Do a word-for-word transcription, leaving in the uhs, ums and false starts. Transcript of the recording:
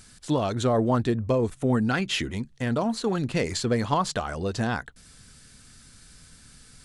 Slugs are wanted both for night shooting and also in case of a hostile attack.